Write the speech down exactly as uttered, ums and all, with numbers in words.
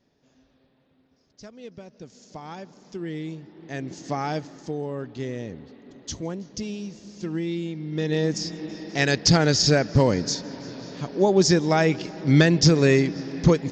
Tell me about the five three and five four game. twenty-three minutes and a ton of set points. What was it like mentally putting